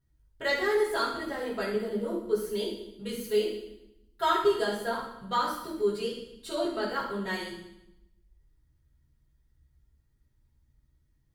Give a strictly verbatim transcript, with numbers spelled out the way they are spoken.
ప్రధాన సాంప్రదాయ పండుగలలో పుస్నే, బిస్వే, కాటి గాసా, బాస్తు పూజే, చోర్ బగా ఉన్నాయి.